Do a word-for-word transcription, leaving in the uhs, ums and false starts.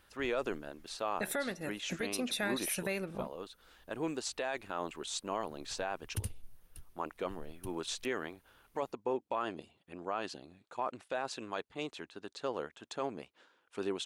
Three other men besides. Affirmative. Three strange, brutish fellows at whom the staghounds were snarling savagely. Montgomery, who was steering, brought the boat by me, and rising, caught and fastened my painter to the tiller to tow me, for there was